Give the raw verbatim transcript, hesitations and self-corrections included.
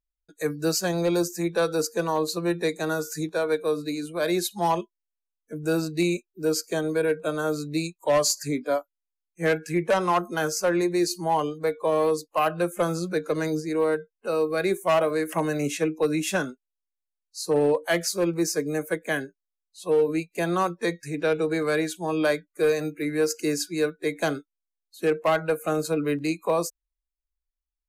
If this angle is theta, this can also be taken as theta because d is very small. If this d, this can be written as d cos theta. Here theta not necessarily be small because path difference is becoming zero at uh, very far away from initial position. So x will be significant. So we cannot take theta to be very small like uh, in previous case we have taken. So your path difference will be d cos.